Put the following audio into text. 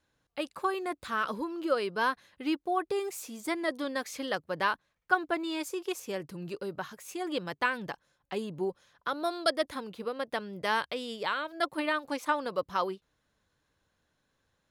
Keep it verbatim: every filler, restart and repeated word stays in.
ꯑꯩꯈꯣꯏꯅ ꯊꯥ ꯑꯍꯨꯝꯒꯤ ꯑꯣꯏꯕ ꯔꯤꯄꯣꯔꯇꯤꯡ ꯁꯤꯖꯟ ꯑꯗꯨ ꯅꯛꯁꯤꯜꯂꯛꯄꯗ ꯀꯝꯄꯅꯤ ꯑꯁꯤꯒꯤ ꯁꯦꯜ ꯊꯨꯝꯒꯤ ꯑꯣꯏꯕ ꯍꯛꯁꯦꯜꯒꯤ ꯃꯇꯥꯡꯗ ꯑꯩꯕꯨ ꯑꯃꯝꯕꯗ ꯊꯝꯈꯤꯕ ꯃꯇꯝꯗ ꯑꯩ ꯌꯥꯝꯅ ꯈꯣꯏꯔꯥꯡ ꯈꯣꯏꯁꯥꯎꯅꯕ ꯐꯥꯎꯏ꯫